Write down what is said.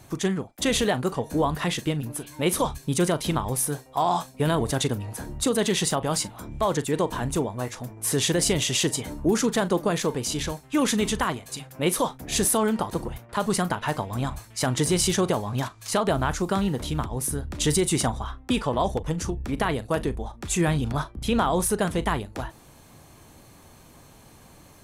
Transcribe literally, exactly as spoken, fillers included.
不真容。这时，两个口狐王开始编名字。没错，你就叫提马欧斯。哦，原来我叫这个名字。就在这时，小表醒了，抱着决斗盘就往外冲。此时的现实世界，无数战斗怪兽被吸收，又是那只大眼睛。没错，是骚人搞的鬼。他不想打牌搞王样了，想直接吸收掉王样。小表拿出刚硬的提马欧斯，直接具象化，一口老火喷出，与大眼怪对搏，居然赢了。提马欧斯干飞大眼怪。